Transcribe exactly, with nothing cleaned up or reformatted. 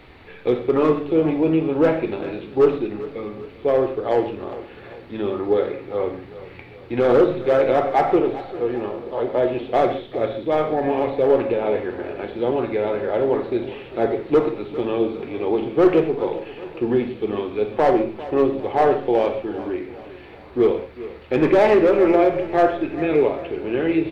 Spinoza told him he wouldn't even recognize it. It's worse than uh, flowers for Algernon, you know, in a way. Um, you know, this is a guy, I, I could have, uh, you know, I, I just, I just, I said, I, well, I want to get out of here, man. I said, I want to get out of here. I don't want to sit, I could look at the Spinoza, you know, which is very difficult to read Spinoza. That's probably, Spinoza's the hardest philosopher to read, really. And the guy had other life parts that meant a lot to him, and there he is.